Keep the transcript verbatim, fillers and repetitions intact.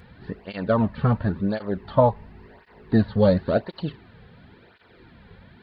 And Donald Trump has never talked this way. So I think he